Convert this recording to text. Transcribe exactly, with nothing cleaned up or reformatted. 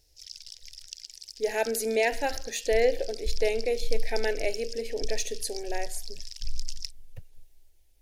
Wir haben sie mehrfach bestellt und ich denke, hier kann man erhebliche Unterstützung leisten.